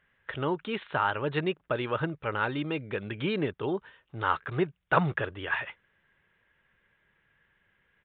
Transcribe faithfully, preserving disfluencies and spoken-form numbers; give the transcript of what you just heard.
लखनऊ की सार्वजनिक परिवहन प्रणाली में गंदगी ने तो नाक में दम कर दिया है।